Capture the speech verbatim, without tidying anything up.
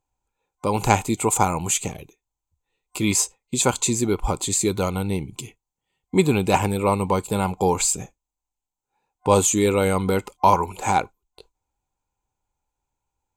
و اون تهدید رو فراموش کرده. کریس هیچ وقت چیزی به پاتریس یا دانا نمیگه. میدونه دهن ران و باگدن هم قرصه. بازجوی رایان برت آرومتر بود.